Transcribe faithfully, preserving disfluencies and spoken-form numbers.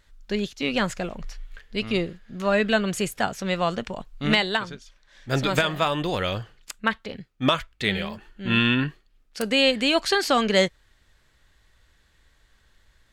då gick det ju ganska långt. Det gick ju, var ju bland de sista som vi valde på. Mm, mellan. Precis. Men du, vem säger. vann då då? Martin. Martin, mm. ja. Mm. Mm. Så det, det är också en sån grej.